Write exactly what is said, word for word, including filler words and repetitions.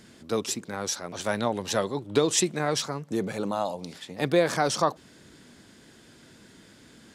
Doodziek naar huis gaan. Als Wijnaldum zou ik ook doodziek naar huis gaan. Die hebben we helemaal ook niet gezien. En Berghuis, Gakpo.